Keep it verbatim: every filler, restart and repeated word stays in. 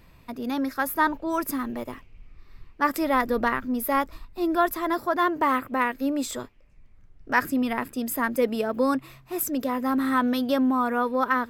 مدینه میخواستن قورتم بدن. وقتی رعد و برق میزد انگار تن خودم برق برقی میشد. وقتی میرفتیم سمت بیابون حس میکردم همه مارا و عقرب